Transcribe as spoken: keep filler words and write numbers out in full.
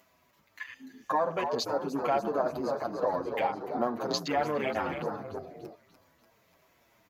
Corbett è stato educato dalla Chiesa cattolica, ma è un cristiano rinato.